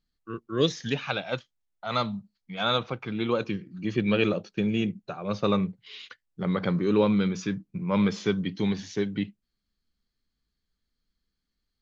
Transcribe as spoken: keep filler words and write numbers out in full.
ر- روس ليه حلقات. انا يعني انا فاكر ليه الوقت جه في دماغي لقطتين ليه بتاع مثلا لما كان بيقول وام مسيب وام ميسيبي تو ميسيسيبي.